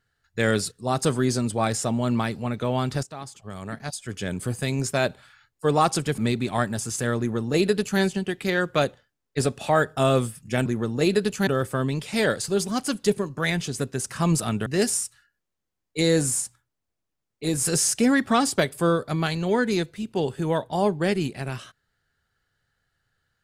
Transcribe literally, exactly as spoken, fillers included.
There's lots of reasons why someone might want to go on testosterone or estrogen for things that for lots of different maybe aren't necessarily related to transgender care, but is a part of generally related to gender affirming care. So there's lots of different branches that this comes under. This is, is a scary prospect for a minority of people who are already at a